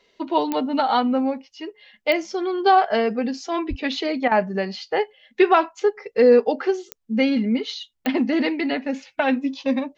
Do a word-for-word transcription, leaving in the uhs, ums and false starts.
Olup olmadığını anlamak için. En sonunda, eee, böyle son bir köşeye geldiler işte. Bir baktık, eee, o kız değilmiş. Derin bir nefes verdik.